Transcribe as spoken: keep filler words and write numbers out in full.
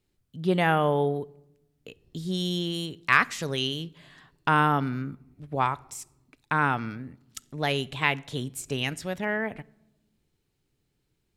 you know, he actually um, walked, um, like had Kate dance with her.